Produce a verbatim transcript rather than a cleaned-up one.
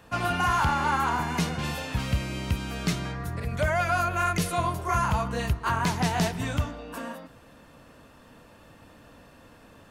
And girl, I'm so proud that I have you.